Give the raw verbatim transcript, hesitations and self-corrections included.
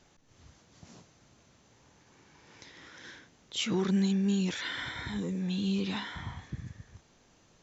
черный мир в мире